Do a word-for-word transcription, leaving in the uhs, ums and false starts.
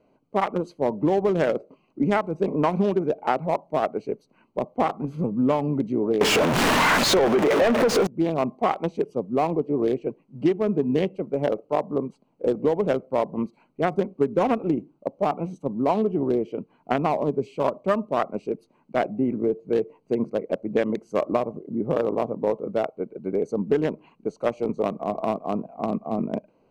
Partners for global health, we have to think not only of the ad hoc partnerships, but partnerships of longer duration. So with the emphasis being on partnerships of longer duration, given the nature of the health problems, uh, global health problems, we have to think predominantly of partnerships of longer duration, and not only the short-term partnerships that deal with the things like epidemics. A lot of, we heard a lot about that today, some brilliant discussions on, on, on, on, on uh,